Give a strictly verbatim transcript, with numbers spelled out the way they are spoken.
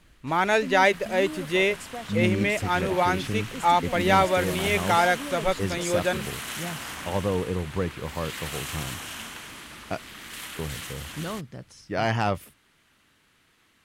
मानल जाइत अछि जे एहिमे आनुवंशिक आ पर्यावरणीय कारक सभक संयोजन although it'll break your heart the whole time. Uh, go ahead, Sarah. No, that's... Yeah, I have